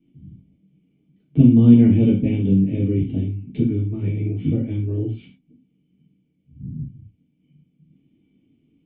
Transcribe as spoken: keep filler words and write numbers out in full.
The miner had abandoned everything to go mining for emeralds.